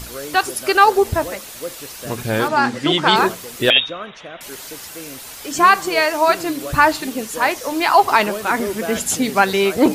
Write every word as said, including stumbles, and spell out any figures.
Das ist genau gut, perfekt. Okay. Aber wie, Luca, wie? Ja. Ich hatte ja heute ein paar Stündchen Zeit, um mir auch eine Frage für dich zu überlegen.